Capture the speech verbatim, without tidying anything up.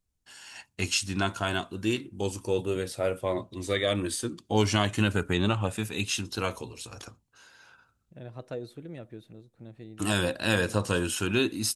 Ekşidiğinden kaynaklı değil, bozuk olduğu vesaire falan aklınıza gelmesin. Orijinal künefe peyniri hafif ekşimtırak olur zaten. Yani Hatay usulü mü yapıyorsunuz künefeyi de Evet, evet, bozmadan? Hatay usulü.